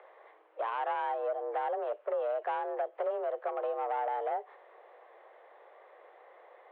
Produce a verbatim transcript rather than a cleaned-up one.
யாரா இருந்தாலும் எப்படி ஏகாந்தத்திலையும் இருக்க முடியும் அவளால?